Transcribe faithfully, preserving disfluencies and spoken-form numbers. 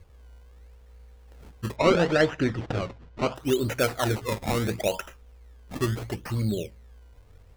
Mit eurer Gleichgültigkeit habt ihr uns das alles ins Horn gebrockt, schimpfte Timo.